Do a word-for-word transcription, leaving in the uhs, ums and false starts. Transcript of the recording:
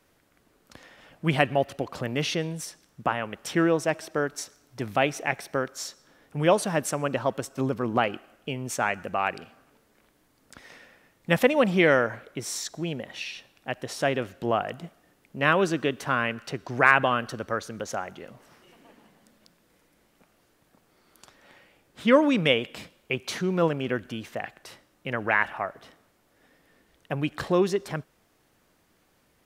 We had multiple clinicians, biomaterials experts, device experts, and we also had someone to help us deliver light inside the body. Now, if anyone here is squeamish at the sight of blood, now is a good time to grab onto the person beside you. Here we make a two millimeter defect in a rat heart, and we close it temporarily.